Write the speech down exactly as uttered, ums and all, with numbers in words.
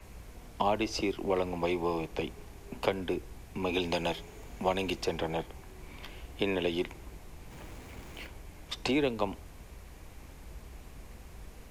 ஆடிசீர் வழங்கும் வைபவத்தை கண்டு மகிழ்ந்தனர், வணங்கிச் சென்றனர். இந்நிலையில் ஸ்ரீரங்கம்